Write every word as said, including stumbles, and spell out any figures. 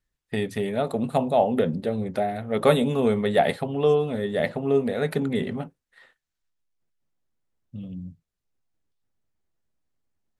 thì thì nó cũng không có ổn định cho người ta. Rồi có những người mà dạy không lương, rồi dạy không lương để lấy kinh nghiệm á. Ừ.